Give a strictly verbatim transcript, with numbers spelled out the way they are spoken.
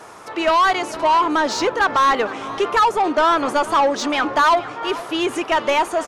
Piores formas de trabalho que causam danos à saúde mental e física dessas